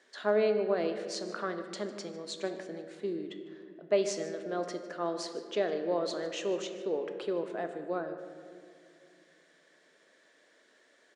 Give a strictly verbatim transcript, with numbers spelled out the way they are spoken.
hurrying away for some kind of tempting or strengthening food. A basin of melted calf's foot jelly was, I am sure she thought, a cure for every woe.